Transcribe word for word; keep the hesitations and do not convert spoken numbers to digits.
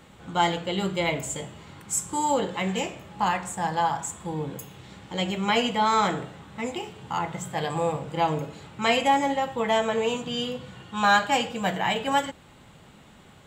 బాలికలు girls. School అంటే పాఠశాల స్కూల్. అలాగే మైదాన్ అంటే ఆట స్థలము గ్రౌండ్. మైదానంలో కూడా మనం ఏంటి మాకి ఐక్యమాత్ర ఐక్యమాత్ర